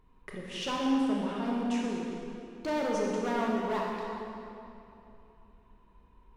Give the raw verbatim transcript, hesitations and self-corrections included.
Could have shot him from behind the tree, dead as a drowned rat.